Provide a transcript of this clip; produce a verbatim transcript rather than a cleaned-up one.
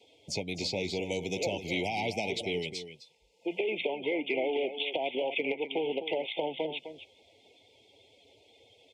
Something to say sort of over the top of you. How's that experience? The day's gone great, you know. We started off in Liverpool with a press conference.